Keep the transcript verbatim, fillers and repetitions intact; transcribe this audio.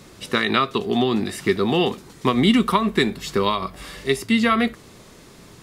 いきたいなと思うんですけども、まあ、見る観点としては エスピー ジャーメック